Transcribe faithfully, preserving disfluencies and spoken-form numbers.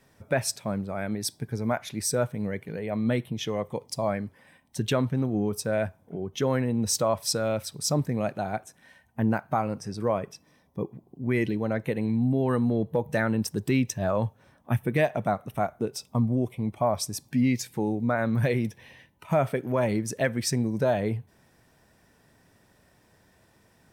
Best times I am is because I'm actually surfing regularly. I'm making sure I've got time to jump in the water or join in the staff surfs or something like that, and that balance is right. But weirdly, when I'm getting more and more bogged down into the detail, I forget about the fact that I'm walking past this beautiful, man-made, perfect waves every single day.